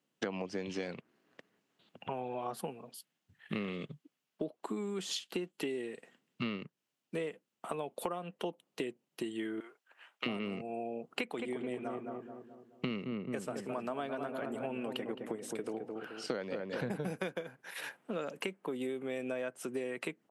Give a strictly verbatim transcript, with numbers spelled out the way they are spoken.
いやもう全然。ああそうなんです。うん。僕してて、うん、であのコラントッテっていうあの、うん、結構有名なやつなんですけど、まあ、名前がなんか日本のギャグっぽいですけど、そうやねなんか結構有名なやつで結